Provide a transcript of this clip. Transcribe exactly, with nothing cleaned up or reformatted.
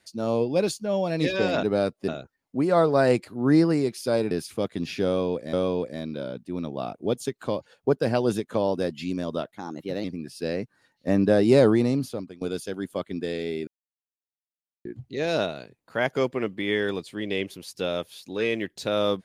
know. Let us know on anything yeah. about this. We are like really excited this fucking show and, and uh, doing a lot. What's it called? What the hell is it called at gmail dot com if you have anything to say? And uh, yeah, rename something with us every fucking day. Dude. Yeah. Crack open a beer. Let's rename some stuff. Lay in your tub.